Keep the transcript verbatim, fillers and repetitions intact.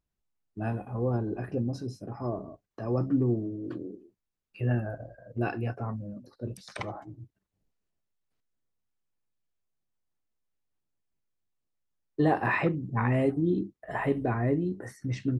لا لا، هو الأكل المصري الصراحة توابله كده، لا ليها طعم مختلف الصراحة يعني. لا، أحب عادي، أحب عادي بس مش من